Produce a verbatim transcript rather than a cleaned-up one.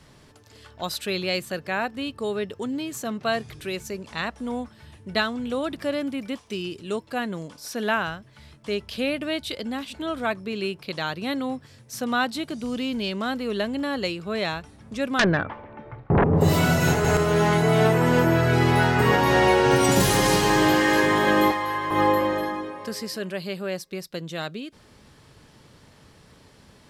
ਆਸਟ੍ਰੇਲੀਆਈ ਸਰਕਾਰ ਦੀ ਕੋਵਿਡ ਉੱਨੀ ਸੰਪਰਕ ਟ੍ਰੇਸਿੰਗ ਐਪ ਨੂੰ ਡਾਊਨਲੋਡ ਕਰਨ ਦੀ ਦਿੱਤੀ ਲੋਕਾਂ ਨੂੰ ਸਲਾਹ ਤੇ ਖੇਡ ਵਿੱਚ ਨੈਸ਼ਨਲ ਰਗਬੀ ਲੀਗ ਖਿਡਾਰੀਆਂ ਨੂੰ ਸਮਾਜਿਕ ਦੂਰੀ ਨਿਯਮਾਂ ਦੀ ਉਲੰਘਣਾ ਲਈ ਹੋਇਆ ਜੁਰਮਾਨਾ। ਤੁਸੀਂ ਸੁਣ ਰਹੇ ਹੋ ਐਸ ਪੀ ਐਸ ਪੰਜਾਬੀ।